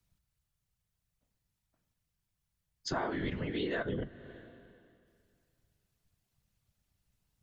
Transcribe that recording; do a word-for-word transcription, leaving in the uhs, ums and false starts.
O sea, vivir mi vida,